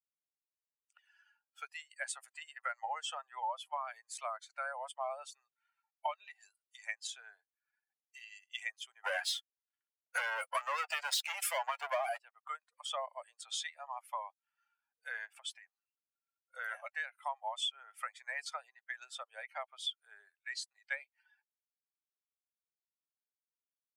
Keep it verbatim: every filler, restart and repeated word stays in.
Fordi, altså fordi Van Morrison jo også var en slags, der er jo også meget sådan åndelighed i hans, øh, i, i hans univers. Øh, og noget af det, der skete for mig, det var, at jeg begyndte og så at interessere mig for, øh, for stemmen. Øh, og der kom også øh, Frank Sinatra ind i billedet, som jeg ikke har på øh, listen i dag.